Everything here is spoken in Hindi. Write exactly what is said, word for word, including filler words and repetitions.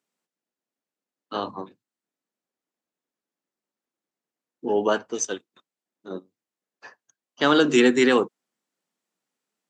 हाँ, हाँ। वो बात तो सच हाँ। क्या मतलब धीरे-धीरे होता